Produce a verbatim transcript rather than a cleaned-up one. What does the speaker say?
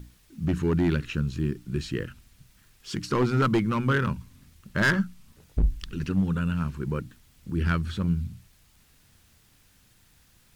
before the elections this year. six thousand is a big number, you know. Eh? A little more than halfway, but we have some